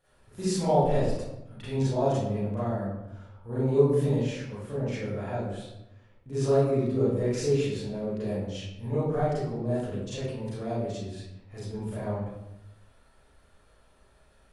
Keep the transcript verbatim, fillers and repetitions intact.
This small pest obtains lodgment in a barn, or in the oak finish or furniture of a house. It is likely to do a vexatious amount of damage, and no practical method of checking its ravages has been found.